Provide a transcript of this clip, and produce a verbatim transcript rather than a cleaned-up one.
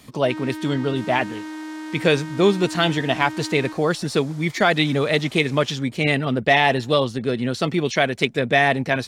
look like when it's doing really badly, because those are the times you're going to have to stay the course. And so we've tried to, you know, educate as much as we can on the bad as well as the good. You know, some people try to take the bad and kind of